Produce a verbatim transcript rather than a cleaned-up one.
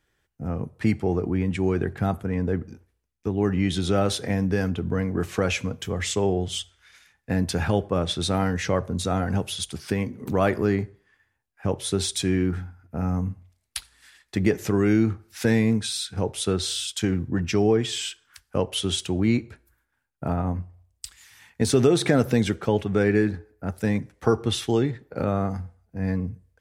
uh, people that we enjoy their company, and they, the Lord uses us and them to bring refreshment to our souls and to help us as iron sharpens iron, helps us to think rightly, helps us to um, to get through things, helps us to rejoice, helps us to weep. Um, and so those kind of things are cultivated, I think, purposefully uh, and